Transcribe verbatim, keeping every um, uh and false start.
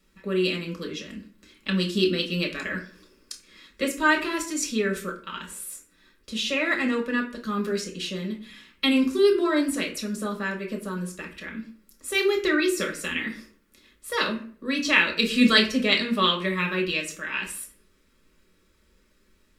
equity, and inclusion, and we keep making it better. This podcast is here for us to share and open up the conversation and include more insights from self-advocates on the spectrum. Same with the Resource Center. So, reach out if you'd like to get involved or have ideas for us.